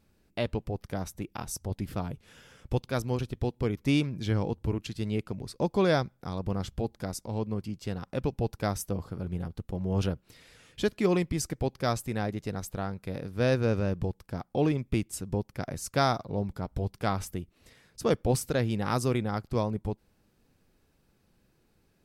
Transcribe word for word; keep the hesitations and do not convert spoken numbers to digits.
Apple Podcasty a Spotify. Podcast môžete podporiť tým, že ho odporúčite niekomu z okolia alebo náš podcast ohodnotíte na Apple Podcastoch, veľmi nám to pomôže. Všetky olympijské podcasty nájdete na stránke w w w bodka olympic bodka es ká lomka podcasty. Svoje postrehy, názory na aktuálny pod